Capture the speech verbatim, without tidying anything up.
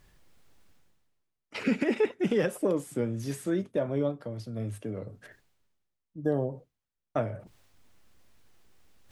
いや、そうっすよね。自炊ってあんま言わんかもしれないですけど。でも、はい。